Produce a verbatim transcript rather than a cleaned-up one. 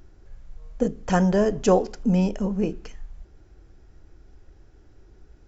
the thunder jolt me awake.